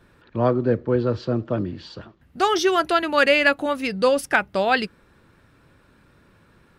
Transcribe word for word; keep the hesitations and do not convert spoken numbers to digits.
logo depois da Santa Missa. Dom Gil Antônio Moreira convidou os católicos